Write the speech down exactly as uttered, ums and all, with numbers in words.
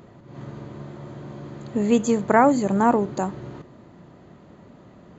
введи в браузер наруто